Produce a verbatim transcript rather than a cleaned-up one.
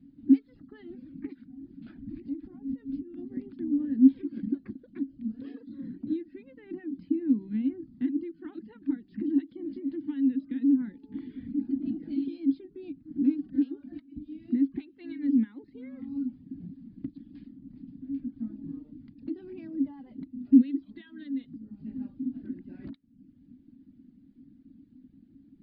Missus Clue. Do frogs have two ovaries or one? You figured they'd have two, right? And do frogs have hearts? Because I can't seem to find this guy's heart. Yeah, it should be. There's pink. This pink thing in his mouth here? It's over here. We got it. We've stolen it.